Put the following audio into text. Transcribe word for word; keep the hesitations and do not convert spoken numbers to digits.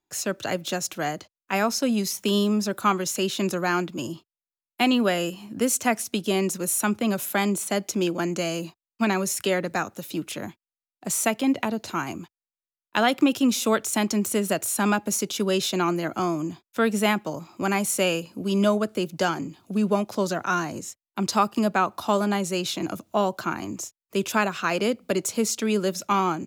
excerpt I've just read. I also use themes or conversations around me. Anyway, this text begins with something a friend said to me one day when I was scared about the future. A second at a time. I like making short sentences that sum up a situation on their own. For example, when I say, we know what they've done, we won't close our eyes, I'm talking about colonization of all kinds. They try to hide it, but its history lives on,